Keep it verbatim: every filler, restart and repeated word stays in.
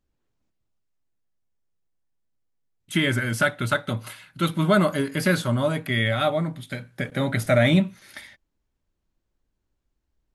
Sí, es, exacto, exacto. Entonces, pues bueno, e- es eso, ¿no? De que, ah, bueno, pues te- te- tengo que estar ahí.